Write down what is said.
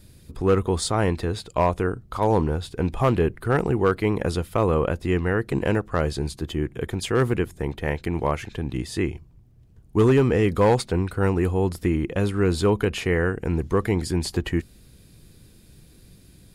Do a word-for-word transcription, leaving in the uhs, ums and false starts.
Political scientist, author, columnist, and pundit currently working as a fellow at the American Enterprise Institute, a conservative think tank in Washington, D C William A. Galston currently holds the Ezra Zilkha Chair in the Brookings Institute